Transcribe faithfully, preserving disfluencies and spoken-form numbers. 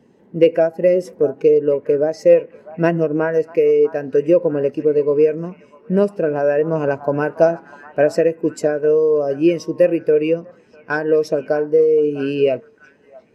de Cáceres, porque lo que va a ser más normal es que tanto yo como el equipo de gobierno nos trasladaremos a las comarcas para ser escuchados allí en su territorio a los alcaldes y al